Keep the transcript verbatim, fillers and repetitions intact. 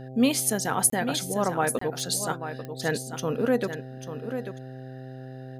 missä se asiakasvuorovaikutuksessa sen sun yrityksen sun yrityksen